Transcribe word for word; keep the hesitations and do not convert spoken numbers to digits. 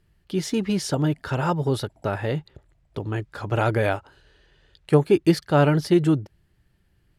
किसी भी समय खराब हो सकता है तो मैं घबरा गया क्योंकि इस कारण से जो